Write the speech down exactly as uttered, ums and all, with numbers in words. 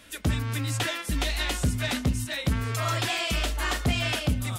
You pimp in your skirts and your ass is fat and say, oh yeah, papi.